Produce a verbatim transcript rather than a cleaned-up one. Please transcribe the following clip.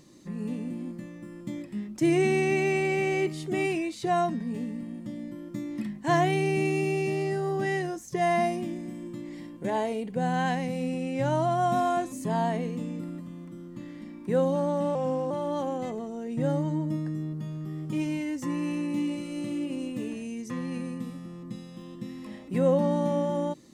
Teach me, show me, I will stay right by your side. Your yoke is easy. Your